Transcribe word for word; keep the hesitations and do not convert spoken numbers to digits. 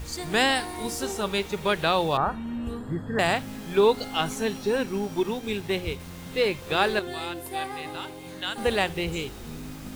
मैं उस समय च बड़ा हुआ जिसलै लोग असल च रूबरू मिलदे हे ते गल्ल बात करने दा आनंद लैंदे हे।